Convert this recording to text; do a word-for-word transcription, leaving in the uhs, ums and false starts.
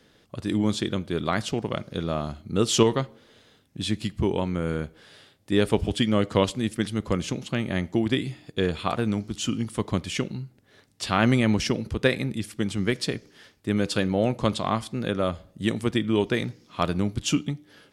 Og det er uanset om det er light sodavand eller med sukker. Vi skal kigge på, om øh, det at få proteiner i kosten i forbindelse med konditionstræning er en god idé. Øh, har det nogen betydning for konditionen? Timing af motion på dagen i forbindelse med vægttab. Det med at træne morgen kontra aften eller jævnt fordelt ud over dagen. Har det nogen betydning?